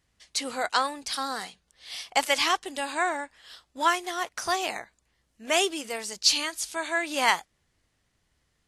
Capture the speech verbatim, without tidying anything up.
to her own time. If it happened to her, why not Claire? Maybe there's a chance for her yet."